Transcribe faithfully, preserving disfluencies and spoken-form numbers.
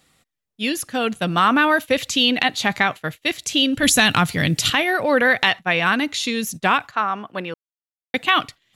Use code the mom hour fifteen at checkout for fifteen percent off your entire order at bionic shoes dot com when you account.